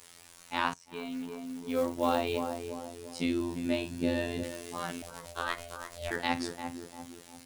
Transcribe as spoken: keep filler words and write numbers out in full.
asking your wife to make good on your ex